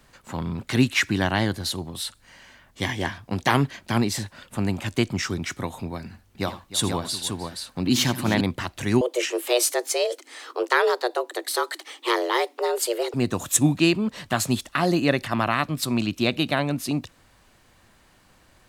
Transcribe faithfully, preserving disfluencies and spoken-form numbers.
von Kriegsspielerei oder sowas. Ja, ja. Und dann, dann ist von den Kadettenschulen gesprochen worden. Ja, ja, sowas, ja, sowas. Und ich habe von einem patriotischen Fest erzählt und dann hat der Doktor gesagt, Herr Leutnant, Sie werden mir doch zugeben, dass nicht alle Ihre Kameraden zum Militär gegangen sind.